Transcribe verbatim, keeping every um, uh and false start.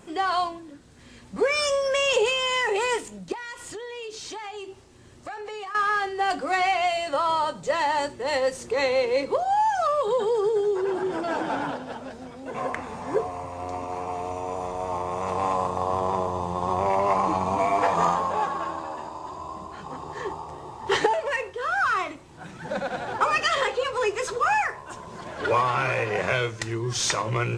Down. Bring me here his ghastly shape, from beyond the grave of death escape. Why have you summoned